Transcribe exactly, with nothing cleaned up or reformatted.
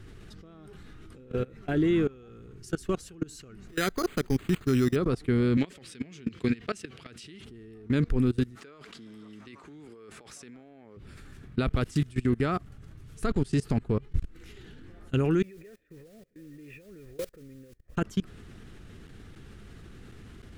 euh, aller euh, s'asseoir sur le sol. Et à quoi ça consiste le yoga? Parce que moi forcément je ne connais pas cette pratique, et même pour nos auditeurs qui découvrent forcément euh, la pratique du yoga, ça consiste en quoi? Alors le yoga, souvent les gens le voient comme une pratique